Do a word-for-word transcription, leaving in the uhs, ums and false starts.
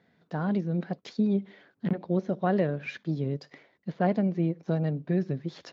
da die Sympathie eine große Rolle spielt. Es sei denn, Sie so einen Bösewicht